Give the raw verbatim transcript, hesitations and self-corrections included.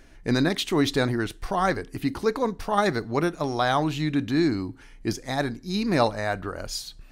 And the next choice down here is private. If you click on private, what it allows you to do is add an email address.